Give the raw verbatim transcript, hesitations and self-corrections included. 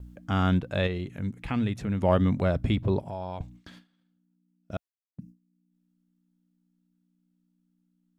and a um, can lead to an environment where people are